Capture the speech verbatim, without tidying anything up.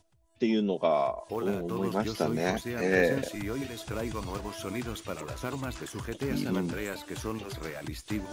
っていうのが思いましたね。えー、y hoy les traigo nuevos sonidos para las armas de su G T A San Andreas que son los realistic